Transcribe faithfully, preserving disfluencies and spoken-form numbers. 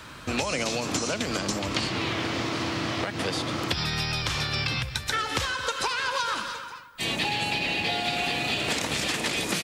In the morning, I want what every man wants. Breakfast.